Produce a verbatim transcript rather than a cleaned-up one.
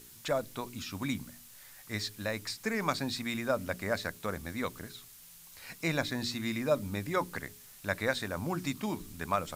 chato y sublime. Es la extrema sensibilidad la que hace actores mediocres, es la sensibilidad mediocre la que hace la multitud de malos